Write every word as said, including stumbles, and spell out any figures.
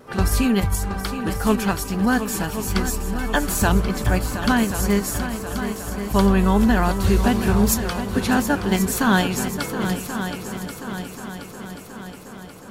Gloss units with contrasting work surfaces and some integrated appliances. Following on, there are two bedrooms which are double in size.